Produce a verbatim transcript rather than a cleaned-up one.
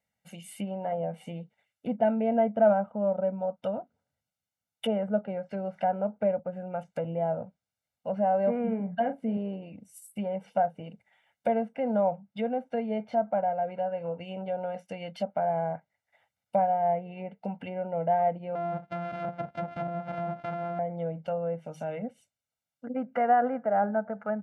oficina y así. Y también hay trabajo remoto, que es lo que yo estoy buscando, pero pues es más peleado. O sea, de Mm, oficina sí, sí es fácil, pero es que no, yo no estoy hecha para la vida de Godín, yo no estoy hecha para, para ir, cumplir un horario, año y todo eso, ¿sabes? literal, literal, no te puedo